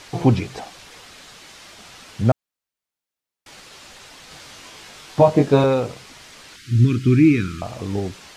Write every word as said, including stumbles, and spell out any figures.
fugit. Poate că mărturia lui